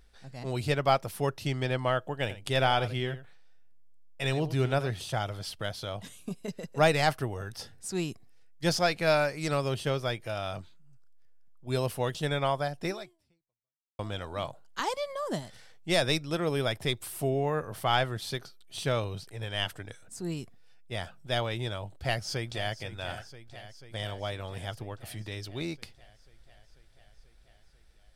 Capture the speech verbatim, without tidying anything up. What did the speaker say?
Okay. When we hit about the fourteen minute mark, we're going to get out of here. here. And then we'll, we'll do another shot of espresso right afterwards. Sweet. Just like, uh, you know, those shows like uh, Wheel of Fortune and all that. They like tape them in a row. I didn't know that. Yeah, they literally like tape four or five or six shows in an afternoon. Sweet. Yeah, that way, you know, Pat Sajak and uh, Vanna White only have to work a few days a week.